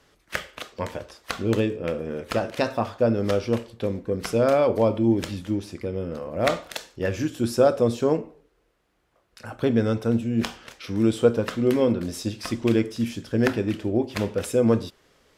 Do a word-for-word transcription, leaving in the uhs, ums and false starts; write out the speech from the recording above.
En fait, le ré, euh, quatre arcanes majeurs qui tombent comme ça, roi d'eau, dix d'eau, c'est quand même, voilà. Il y a juste ça, attention. Après, bien entendu, je vous le souhaite à tout le monde, mais c'est collectif. Je sais très bien qu'il y a des taureaux qui vont passer un mois difficile.